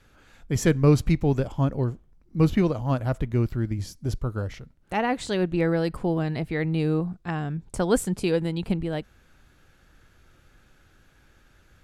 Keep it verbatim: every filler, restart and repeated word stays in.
They said most people that hunt or most people that hunt have to go through these this progression. That actually would be a really cool one if you're new um, to listen to, and then you can be like,